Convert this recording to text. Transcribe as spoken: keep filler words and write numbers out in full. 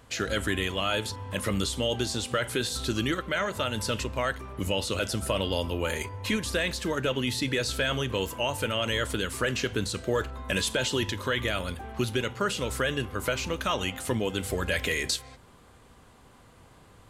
your everyday lives. And from the Small Business Breakfast to the New York Marathon in Central Park, we've also had some fun along the way. Huge thanks to our W C B S family, both off and on air, for their friendship and support, and especially to Craig Allen, who's been a personal friend and professional colleague for more than four decades.